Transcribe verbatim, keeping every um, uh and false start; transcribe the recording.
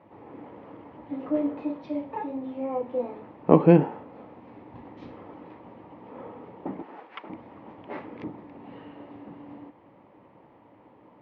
I'm going to check in here again. Okay.